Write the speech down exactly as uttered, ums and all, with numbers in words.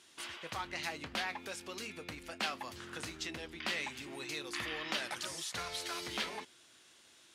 If I could have you back, best believe it'd be forever. Cause each and every day you will hear those four letters. I don't stop, stop, yo.